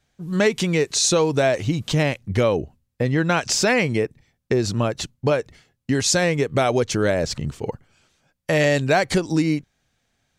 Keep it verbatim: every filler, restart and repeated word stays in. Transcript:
making it so that he can't go. And you're not saying it as much, but you're saying it by what you're asking for. And that could lead